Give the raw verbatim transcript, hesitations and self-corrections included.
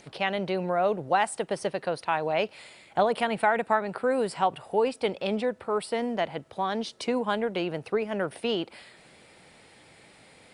Cannon-Doom Road, west of Pacific Coast Highway. L A County Fire Department crews helped hoist an injured person that had plunged two hundred to even three hundred feet.